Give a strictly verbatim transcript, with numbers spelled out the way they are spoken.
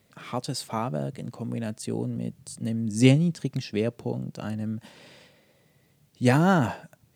hartes Fahrwerk in Kombination mit einem sehr niedrigen Schwerpunkt, einem, ja,